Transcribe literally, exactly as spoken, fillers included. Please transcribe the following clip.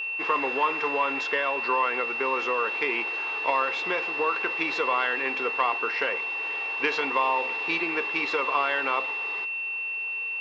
From a one-to-one scale drawing of the Bilazora key, our smith worked a piece of iron into the proper shape. This involved heating the piece of iron up